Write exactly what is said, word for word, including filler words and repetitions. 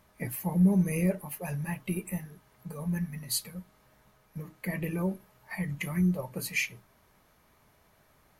A former mayor of Almaty and government minister, Nurkadilov, had joined the opposition.